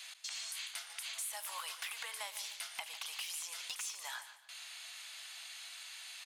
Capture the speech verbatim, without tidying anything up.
Savourez Plus belle la vie avec les cuisines Ixina.